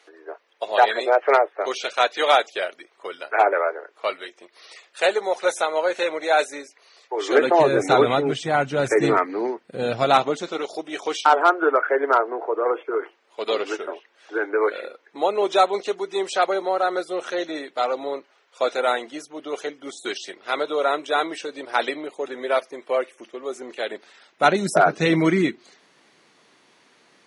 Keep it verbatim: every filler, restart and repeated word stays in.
آها یعنی پشت خطی رو قطع کردی کلا؟ بله بله بله. کال ویتینگ. خیلی مخلصم آقای تیموری عزیز. ان که سلامت باشی هر جا هستی. خیلی ممنون. حال احوال چطوره؟ خوبی؟ خوشی؟ الحمدلله خیلی ممنون، خدا رو شکر. خدا رو شکر. زنده باشید. ما نوجوان که بودیم شبای ماه رمضان خیلی برامون خاطر انگیز بود و خیلی دوست داشتیم. همه دور هم جمع می‌شدیم، حلیم می‌خوردیم، می‌رفتیم پارک، فوتبال بازی می‌کردیم. برای یوسف تیموری